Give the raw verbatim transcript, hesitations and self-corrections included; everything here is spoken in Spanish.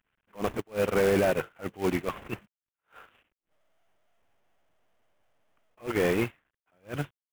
o no se puede revelar al público. Ok, a ver.